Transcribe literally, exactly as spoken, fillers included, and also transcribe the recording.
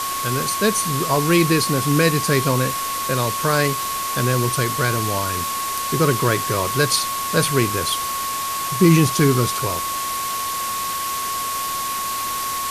And let's, let's, I'll read this and let's meditate on it. Then I'll pray, and then we'll take bread and wine. We've got a great God. Let's, let's read this. Ephesians two verse twelve.